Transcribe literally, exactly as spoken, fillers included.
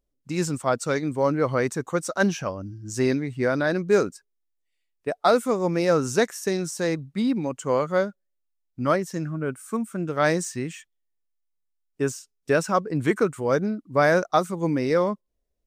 diesen Fahrzeugen wollen wir heute kurz anschauen. Sehen wir hier an einem Bild. Der Alfa Romeo sechzehn C B-Motor neunzehnhundertfünfunddreißig ist deshalb entwickelt worden, weil Alfa Romeo